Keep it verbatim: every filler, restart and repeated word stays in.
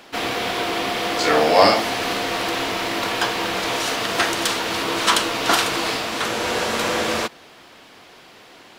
zero one.